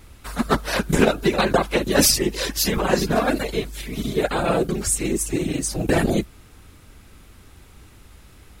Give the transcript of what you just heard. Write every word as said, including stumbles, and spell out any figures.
de l'intégrale d'Arcadia chez, chez Brajlon. Et puis, euh, donc, c'est, c'est son dernier